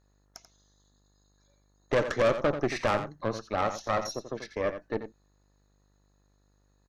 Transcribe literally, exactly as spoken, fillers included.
Der Körper bestand aus glasfaserverstärktem